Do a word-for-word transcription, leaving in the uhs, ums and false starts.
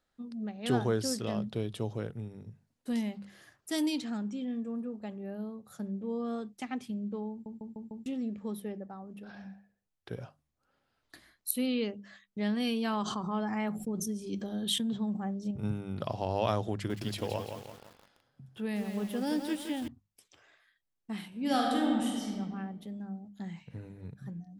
嗯，没就了，会死了，就是真对，就会，嗯，对，在那场地震中，就感觉很多家庭都支离破碎的吧，我觉得。对啊，所以人类要好好的爱护自己的生存环境。嗯，好好爱护这个地球啊，对，我觉得就是，哎，遇到这种事情的话，真的，哎，嗯。很难。